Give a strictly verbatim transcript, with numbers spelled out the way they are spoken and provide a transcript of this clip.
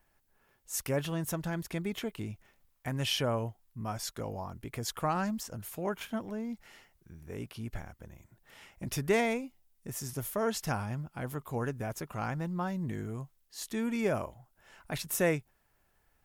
Scheduling sometimes can be tricky, and the show must go on because crimes, unfortunately, they keep happening. And today, this is the first time I've recorded That's a Crime in my new studio. I should say,